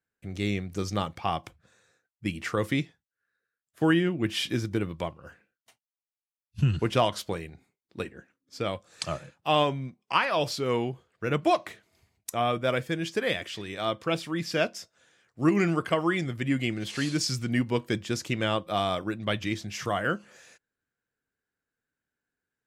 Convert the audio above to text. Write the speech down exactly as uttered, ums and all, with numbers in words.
in game does not pop the trophy for you, which is a bit of a bummer, hmm. which I'll explain later. So, all right. Um, I also read a book uh, that I finished today, actually. Uh, Press Reset, Ruin and Recovery in the Video Game Industry. This is the new book that just came out, uh, written by Jason Schreier.